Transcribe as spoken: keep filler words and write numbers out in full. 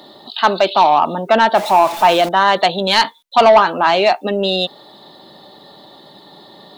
ทำไปต่อมันก็น่าจะพอไปกันได้แต่ทีเนี้ยพอระหว่างไลฟ์อ่ะมันมี